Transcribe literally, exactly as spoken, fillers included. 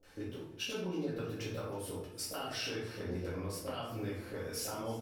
Tu szczególnie dotyczy to osób starszych, niepełnosprawnych, samotnych.